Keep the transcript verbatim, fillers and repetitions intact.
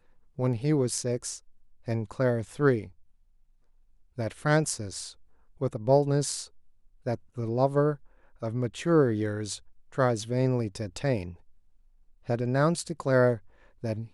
when he was six and Claire three. That Francis, with a boldness that the lover of mature years tries vainly to attain, had announced to Claire that